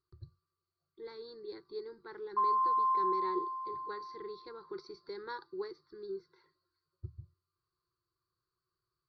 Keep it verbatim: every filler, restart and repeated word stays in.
La India tiene un parlamento bicameral, el cual se rige bajo el sistema Westminster.